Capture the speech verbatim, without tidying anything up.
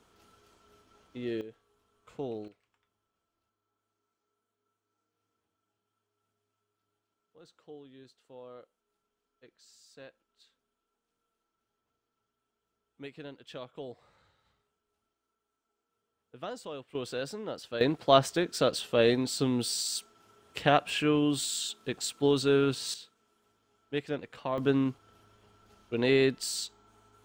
Yeah. Cool. What is coal used for? Except making into charcoal. Advanced oil processing, that's fine. Plastics, that's fine. Some s capsules, explosives, making into carbon, grenades.